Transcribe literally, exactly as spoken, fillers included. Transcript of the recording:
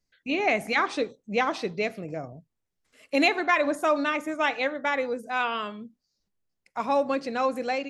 Yes, y'all should y'all should definitely go. And everybody was so nice. It's like everybody was um a whole bunch of nosy ladies.